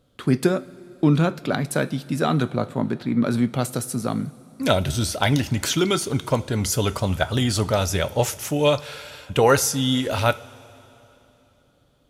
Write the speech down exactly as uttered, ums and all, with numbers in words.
Twitter und hat gleichzeitig diese andere Plattform betrieben. Also wie passt das zusammen? Ja, das ist eigentlich nichts Schlimmes und kommt im Silicon Valley sogar sehr oft vor. Dorsey hat